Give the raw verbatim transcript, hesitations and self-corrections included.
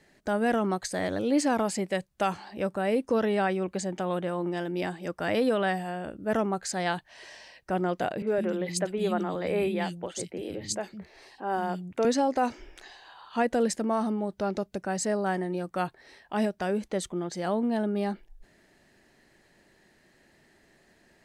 Tämä on veronmaksajalle lisärasitetta, joka ei korjaa julkisen talouden ongelmia, joka ei ole veronmaksaja kannalta hyödyllistä, viivan alle ei jää positiivista. Ää, toisaalta haitallista maahanmuuttoa on totta kai sellainen, joka aiheuttaa yhteiskunnallisia ongelmia.